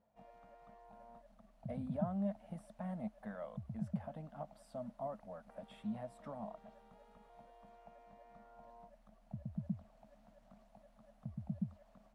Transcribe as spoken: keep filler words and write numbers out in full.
A young Hispanic girl is cutting up some artwork that she has drawn.